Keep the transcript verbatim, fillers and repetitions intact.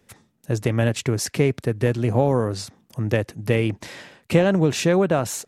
as they manage to escape the deadly horrors on that day. Karen will share with us